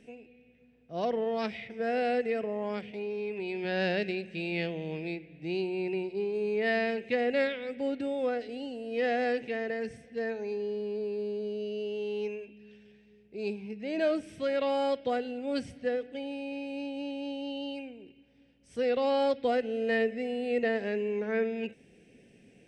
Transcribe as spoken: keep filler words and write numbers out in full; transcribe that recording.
الرحمن الرحيم مالك يوم الدين إياك نعبد وإياك نستعين اهدنا الصراط المستقيم صراط الذين أنعمت